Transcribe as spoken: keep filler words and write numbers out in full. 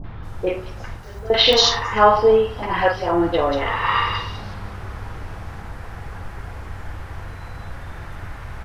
It's delicious, healthy, and I hope y'all enjoy it.